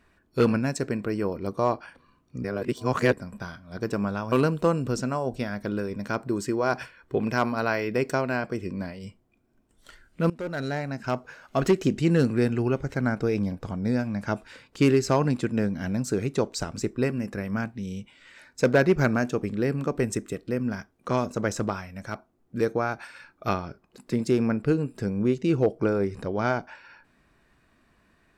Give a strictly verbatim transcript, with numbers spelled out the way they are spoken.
เออมันน่าจะเป็นประโยชน์แล้วก็เดี๋ยวเราได้ข้อแก้ต่างๆแล้วก็จะมาเล่าเราเริ่มต้น Personal โอ เค อาร์ กันเลยนะครับดูซิว่าผมทำอะไรได้ก้าวหน้าไปถึงไหนเริ่มต้นอันแรกนะครับ Objective ที่หนึ่งเรียนรู้และพัฒนาตัวเองอย่างต่อเนื่องนะครับ Key Result หนึ่งจุดหนึ่ง อ่านหนังสือให้จบสามสิบเล่มในไตรมาสนี้สัปดาห์ที่ผ่านมาจบอีกเล่มก็เป็นสิบเจ็ดเล่มละก็สบายๆนะครับเรียกว่าเอ่อจริงๆมันเพิ่งถึงวีคที่หกเลยแต่ว่า